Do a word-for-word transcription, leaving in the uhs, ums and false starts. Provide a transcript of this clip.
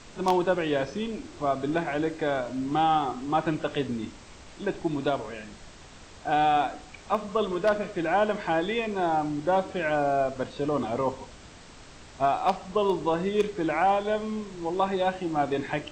ما متابع ياسين فبالله عليك ما ما تنتقدني الا تكون متابعه يعني. افضل مدافع في العالم حاليا مدافع برشلونه اروخو. افضل ظهير في العالم والله يا اخي ما بينحكي.